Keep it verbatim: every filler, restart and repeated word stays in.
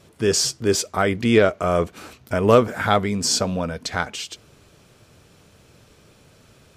this this idea of, I love having someone attached